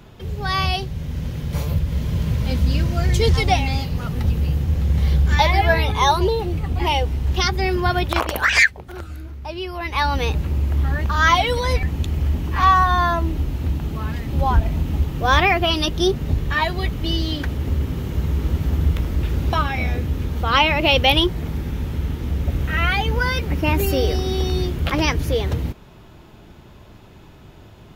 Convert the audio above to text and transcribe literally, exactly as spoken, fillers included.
Play. If you were an element, what would you be? If you were an element? Okay, Catherine, what would you be? If you were an element? I would, um, water. Water. Water? Okay, Nikki? I would be fire. Fire? Okay, Benny? I would I can't be... see you. I can't see him.